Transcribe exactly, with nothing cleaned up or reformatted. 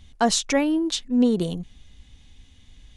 A strange meeting.